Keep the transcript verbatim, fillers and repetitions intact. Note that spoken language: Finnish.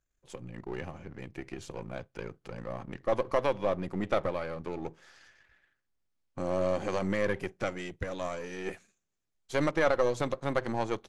se on niin kuin ihan hyvin tikissä ollut näiden juttujen kanssa. Niin kato, katsotaan, että niin kuin mitä pelaajia on tullut. Öö, jotain merkittäviä pelaajia. Sen mä tiedän, kato, sen, sen takia mä haluaisin